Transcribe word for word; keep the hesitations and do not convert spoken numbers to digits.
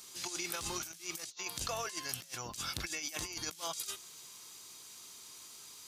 뿌리면 무슨 이메시 걸리는 대로 플레이할 리듬업